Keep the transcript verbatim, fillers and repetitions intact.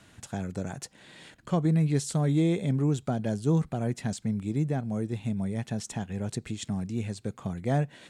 قرار دارد. کابینه سایه امروز بعد از ظهر برای تصمیم گیری در مورد حمایت از تغییرات پیشنهادی حزب کارگر